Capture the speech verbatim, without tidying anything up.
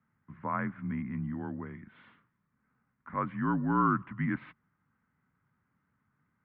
Revive me in your ways. Cause your word to be established